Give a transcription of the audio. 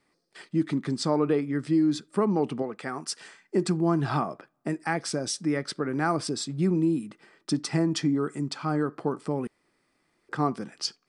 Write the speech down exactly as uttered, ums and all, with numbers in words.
You can consolidate your views from multiple accounts into one hub and access the expert analysis you need to tend to your entire portfolio with confidence.